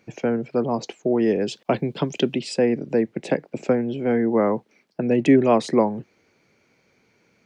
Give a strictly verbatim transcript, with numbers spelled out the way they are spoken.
phone for the last four years, I can comfortably say that they protect the phones very well, and they do last long.